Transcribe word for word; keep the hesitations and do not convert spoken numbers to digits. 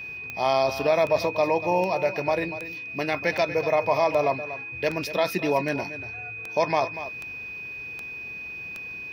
Uh, Saudara Basoka Logo ada kemarin menyampaikan beberapa hal dalam demonstrasi di Wamena. Hormat.